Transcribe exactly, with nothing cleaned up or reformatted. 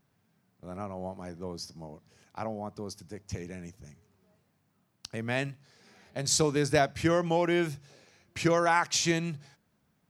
Then I don't want my those to mold. I don't want those to dictate anything. Amen? And so there's that pure motive, pure action,